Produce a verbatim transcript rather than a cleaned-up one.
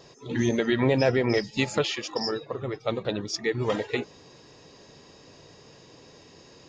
ibintu bimwe na bimwe byifashishwa mu bikorwa bitandukanye bisigaye biboneka